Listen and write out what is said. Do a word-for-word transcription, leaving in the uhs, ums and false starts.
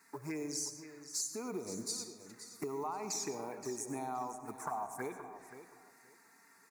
his student, Elisha, is now the prophet.